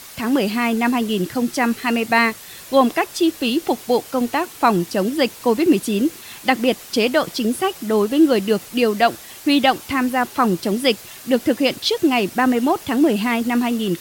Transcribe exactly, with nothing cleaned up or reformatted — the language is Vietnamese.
tháng mười hai năm hai nghìn không trăm hai mươi ba, gồm các chi phí phục vụ công tác phòng chống dịch covid mười chín, đặc biệt chế độ chính sách đối với người được điều động, huy động tham gia phòng chống dịch được thực hiện trước ngày ba mươi mốt tháng mười hai năm hai nghìn